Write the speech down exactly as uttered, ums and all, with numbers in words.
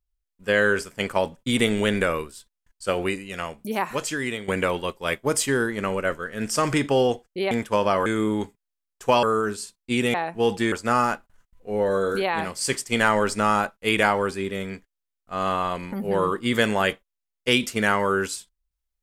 there's a thing called eating windows. So we, you know, yeah. what's your eating window look like? What's your, you know, whatever. And some people yeah. eating twelve hours do twelve hours eating yeah. will do not, or, yeah. you know, sixteen hours not, eight hours eating, um, mm-hmm. or even like eighteen hours